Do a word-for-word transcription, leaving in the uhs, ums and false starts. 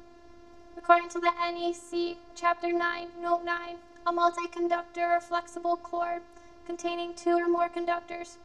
According to the N E C, Chapter nine, Note nine, a multi-conductor or flexible cord containing two or more conductors